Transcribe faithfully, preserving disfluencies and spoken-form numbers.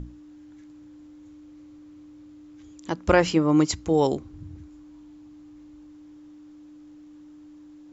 отправь его мыть пол